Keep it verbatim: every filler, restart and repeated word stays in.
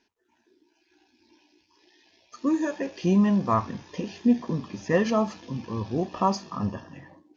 Frühere Themen waren Technik und Gesellschaft und Europas andere.